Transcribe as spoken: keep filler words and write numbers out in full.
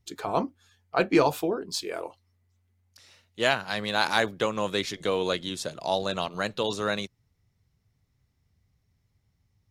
to come, I'd be all for it in Seattle. Yeah, I mean, I, I don't know if they should go, like you said, all in on rentals or anything.